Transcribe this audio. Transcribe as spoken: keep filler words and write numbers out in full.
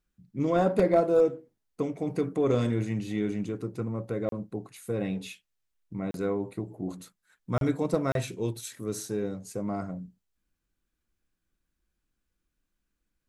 Não é a pegada tão contemporânea hoje em dia. Hoje em dia eu tô tendo uma pegada um pouco diferente, mas é o que eu curto. Mas me conta mais outros que você se amarra.